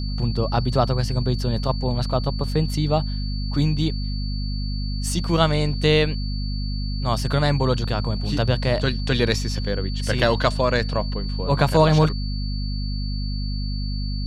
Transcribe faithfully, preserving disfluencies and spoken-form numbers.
appunto abituato a queste competizioni, è troppo una squadra troppo offensiva, quindi sicuramente no, secondo me Embolo giocherà come punta. Chi, perché togli, toglieresti Seferovic, sì, perché Okafor è troppo in fuori. Okafor è molto